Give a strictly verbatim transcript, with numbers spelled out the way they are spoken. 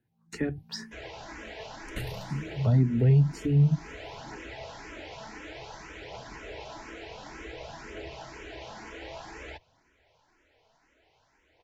kept vibrating.